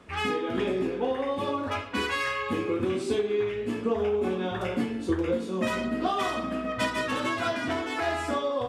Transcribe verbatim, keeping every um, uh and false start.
El alegre amor que conoce bien cómo ganar su corazón. ¡Oh!